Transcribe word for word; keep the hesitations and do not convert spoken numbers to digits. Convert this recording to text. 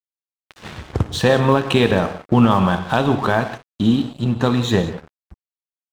Sembla que era un home educat i intel·ligent.